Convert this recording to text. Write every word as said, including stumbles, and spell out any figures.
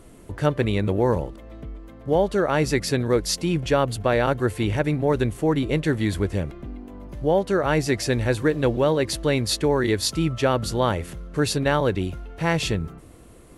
company in the world. Walter Isaacson wrote Steve Jobs' biography, having more than forty interviews with him. Walter Isaacson has written a well-explained story of Steve Jobs' life, personality, passion,